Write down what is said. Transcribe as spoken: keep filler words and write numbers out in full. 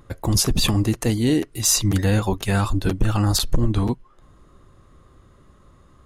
La conception détaillée est similaire aux gares de Berlin-Spandau,